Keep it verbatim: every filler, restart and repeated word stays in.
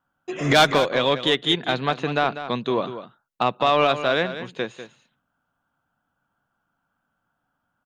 Gako egokiekin asmatzen da kontua, Apaolazaren ustez.